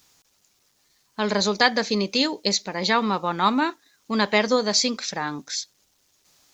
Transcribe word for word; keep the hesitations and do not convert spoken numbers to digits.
El resultat definitiu és per a Jaume Bonhome una pèrdua de cinc francs.